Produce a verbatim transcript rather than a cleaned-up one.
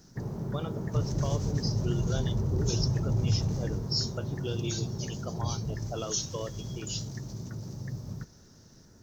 One of the first problems we'll run into is recognition errors, particularly with any command that allows raw dictation.